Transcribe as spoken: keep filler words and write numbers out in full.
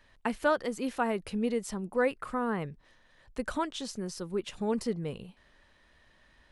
I felt as if I had committed some great crime, the consciousness of which haunted me.